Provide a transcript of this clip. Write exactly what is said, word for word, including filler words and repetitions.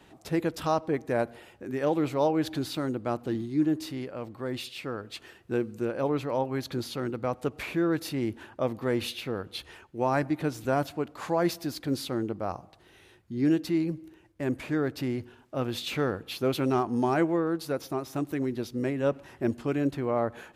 take a topic that the elders are always concerned about, the unity of Grace Church. The, the elders are always concerned about the purity of Grace Church. Why? Because that's what Christ is concerned about. Unity and purity of his church. Those are not my words. That's not something we just made up and put into our